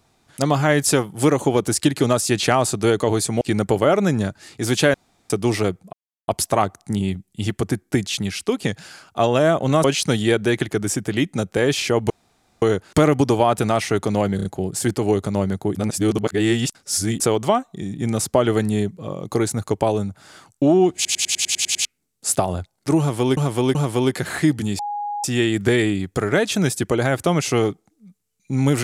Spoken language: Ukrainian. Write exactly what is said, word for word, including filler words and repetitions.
намагаються вирахувати, скільки у нас є часу до якогось умовного неповернення. І, звичайно, це дуже абстрактні, гіпотетичні штуки, але у нас точно є декілька десятиліть на те, щоб перебудувати нашу економіку, світову економіку, на з С О два і на спалюванні корисних копалин у стале. Друга велика, велика, велика хибність цієї ідеї приреченості полягає в тому, що ми вже